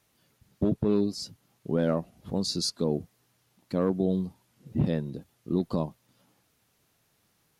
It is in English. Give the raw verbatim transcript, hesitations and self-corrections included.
Pupils were Francisco Carbone and Luca